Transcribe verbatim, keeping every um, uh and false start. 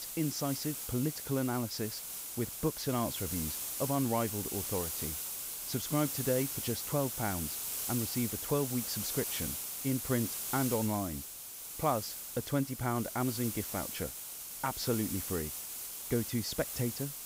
direct, incisive political analysis with books and arts reviews of unrivaled authority. Subscribe today for just twelve pounds and receive a twelve-week subscription in print and online, plus a twenty pounds Amazon gift voucher, absolutely free. Go to spectator